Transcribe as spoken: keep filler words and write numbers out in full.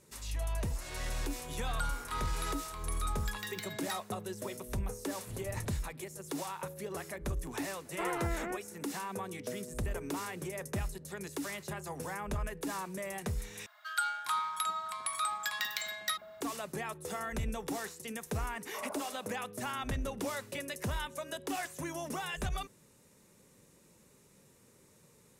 Yo, I think about others way before myself, yeah. I guess that's why I feel like I go through hell, damn. Wasting time on your dreams instead of mine, yeah. About to turn this franchise around on a dime, man. It's all about turning the worst into fine. It's all about time and the work and the climb. From the thirst we will rise, I'm a